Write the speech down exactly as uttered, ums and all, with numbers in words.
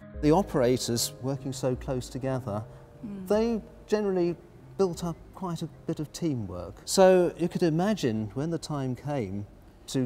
The operators working so close together, mm. they generally built up quite a bit of teamwork. So you could imagine when the time came